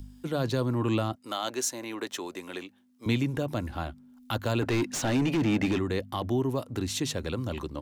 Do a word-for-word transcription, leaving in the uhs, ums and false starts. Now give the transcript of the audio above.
രാജാവിനോടുള്ള നാഗസേനയുടെ ചോദ്യങ്ങളിൽ മിലിന്ദ പൻഹ അക്കാലത്തെ സൈനിക രീതികളുടെ അപൂർവ ദൃശ്യശകലം നൽകുന്നു.